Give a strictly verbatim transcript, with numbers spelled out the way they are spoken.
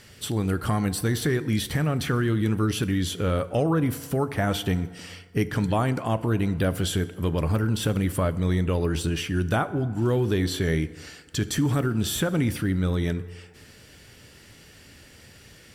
In their comments, they say at least ten Ontario universities uh, already forecasting a combined operating deficit of about one hundred seventy-five million dollars this year. That will grow, they say, to two hundred seventy-three million dollars